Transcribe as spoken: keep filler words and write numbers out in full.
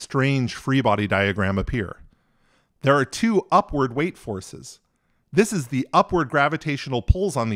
strange free body diagram appear. There are two upward weight forces. This is the upward gravitational pulls on the